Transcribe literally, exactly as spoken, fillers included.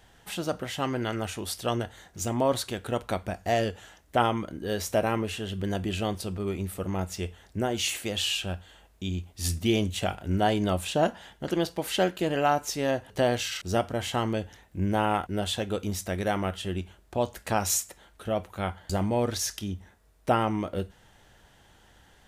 Zawsze zapraszamy na naszą stronę zamorskie kropka p l. Tam staramy się, żeby na bieżąco były informacje najświeższe i zdjęcia najnowsze. Natomiast po wszelkie relacje też zapraszamy na naszego Instagrama, czyli podcast kropka zamorski. Tam